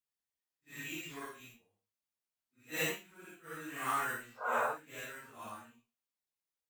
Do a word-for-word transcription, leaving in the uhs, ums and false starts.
to these your people. We thank you for the privilege and honor of this gathered together as a body.